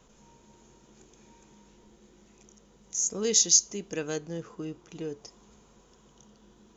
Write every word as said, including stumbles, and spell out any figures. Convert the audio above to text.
слышишь ты проводной хуеплет